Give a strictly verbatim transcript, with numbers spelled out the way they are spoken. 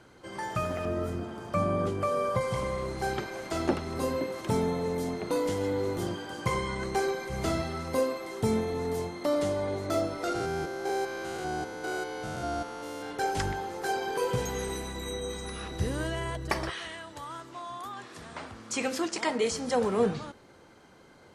지금 솔직한 내 심정으론